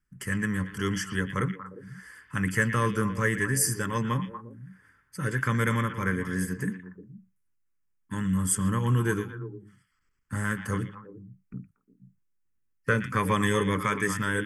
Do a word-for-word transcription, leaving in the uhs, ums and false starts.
Kendim yaptırıyormuş gibi yaparım. Hani kendi aldığım payı dedi sizden almam. Sadece kameramana para veririz dedi. Ondan sonra onu dedi. He, tabii sen kafanı yorma kardeşine